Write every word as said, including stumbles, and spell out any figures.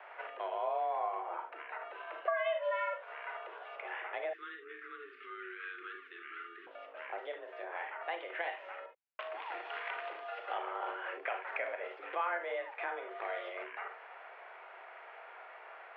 Oh. Priceless. I guess one is, this one is for uh, Wednesday. I'll give this to her. Thank you, Chris. Oh, goody goody. Barbie is coming for you.